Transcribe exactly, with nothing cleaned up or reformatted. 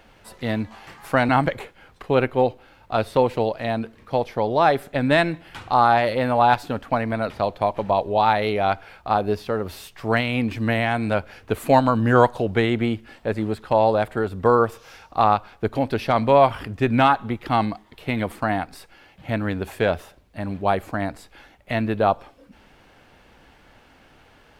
in phrenomic political, uh, social, and cultural life. And then uh, in the last you know, twenty minutes, I'll talk about why uh, uh, this sort of strange man, the, the former miracle baby, as he was called after his birth, uh, the Comte de Chambord, did not become King of France, Henry the Fifth, and why France ended up